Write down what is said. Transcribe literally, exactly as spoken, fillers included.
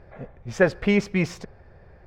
He says, peace be still.